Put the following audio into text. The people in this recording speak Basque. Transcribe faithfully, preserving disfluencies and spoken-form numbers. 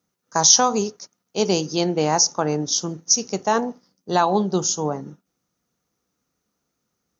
Khaxoggik ere jende askoren suntsiketan lagundu zuen.